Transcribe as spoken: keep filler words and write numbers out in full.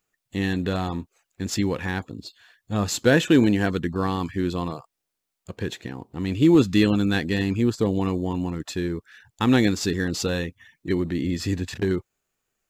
and um, and see what happens. Uh, especially when you have a DeGrom who's on a, a pitch count. I mean, he was dealing in that game. He was throwing one oh one, one oh two. I'm not going to sit here and say it would be easy to do